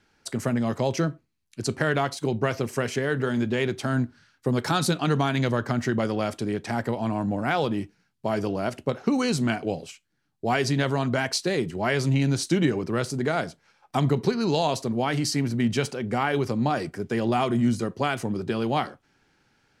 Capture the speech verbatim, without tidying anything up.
It's confronting our culture. It's a paradoxical breath of fresh air during the day to turn from the constant undermining of our country by the left to the attack on our morality by the left. But who is Matt Walsh? Why is he never on backstage? Why isn't he in the studio with the rest of the guys? I'm completely lost on why he seems to be just a guy with a mic that they allow to use their platform with the Daily Wire.